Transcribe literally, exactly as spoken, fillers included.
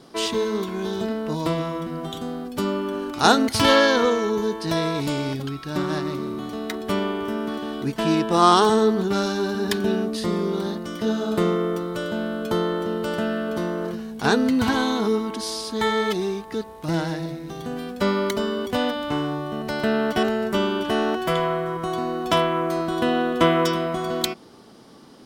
children born, until the day we die. We keep on learning to let go, and how to say goodbye.